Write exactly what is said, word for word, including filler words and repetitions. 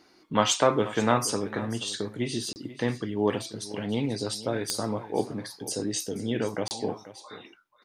Масштабы финансово-экономического кризиса и темпы его распространения заставили самых опытных специалистов мира врасплох.